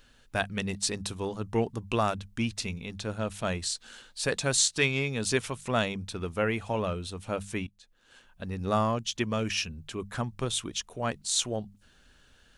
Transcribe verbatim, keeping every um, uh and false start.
That minute's interval had brought the blood beating into her face, set her stinging as if aflame to the very hollows of her feet, and enlarged emotion to a compass which quite swamped.